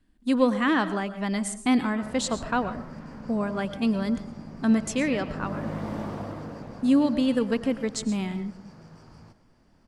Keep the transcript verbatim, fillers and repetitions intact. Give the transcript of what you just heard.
You will have, like Venice, an artificial power, or, like England, a material power. You will be the wicked rich man.